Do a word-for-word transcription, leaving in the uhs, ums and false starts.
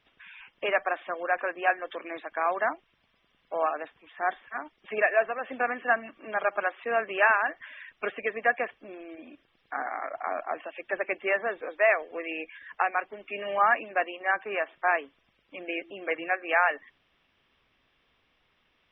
era per assegurar que el dial no tornés a caure o a destrossar-se. O sigui, les obres simplement seran una reparació del dial, però sí que és veritat que mm, els efectes d'aquests dies es, es veu. Vull dir, el mar continua invadint aquell espai, invadint el dial.